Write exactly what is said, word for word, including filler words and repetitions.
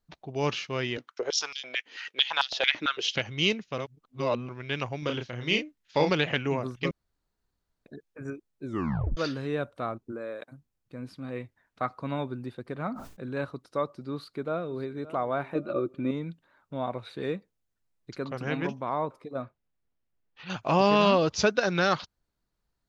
كبار شوية، بحيث إن إن إن إحنا عشان إحنا مش فاهمين، فلو اللي مننا هم اللي فاهمين فهم اللي يحلوها. بالظبط. اللي هي بتاع ال... كان اسمها ايه، بتاع القنابل دي، فاكرها؟ اللي هي كنت تقعد تدوس كده وهي يطلع واحد او اتنين وما اعرفش ايه، اللي كانت بتبقى قنابل. مربعات كده، فاكرها؟ اه تصدق ان انا